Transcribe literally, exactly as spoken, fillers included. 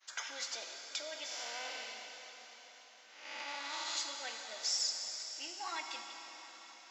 twist it until it gets just look like this. We want to